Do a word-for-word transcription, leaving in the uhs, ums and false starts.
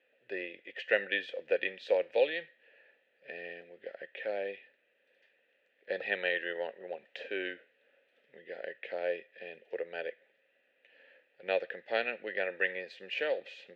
the extremities of that inside volume, and we'll go OK. And how many do we want? We want two. We go OK and automatic. Another component, we're going to bring in some shelves, some